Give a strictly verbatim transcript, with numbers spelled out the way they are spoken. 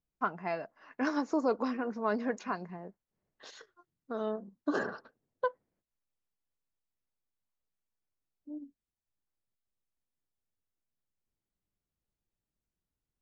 敞开的，然后把厕所关上，厨房就是敞开的。嗯